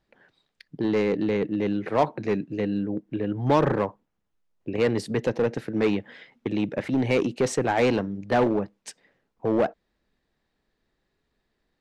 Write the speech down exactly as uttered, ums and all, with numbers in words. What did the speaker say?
ل... ل... للرق... لل... لل... للمره اللي هي نسبتها ثلاثة في المية اللي يبقى فيه نهائي كاس العالم دوت هو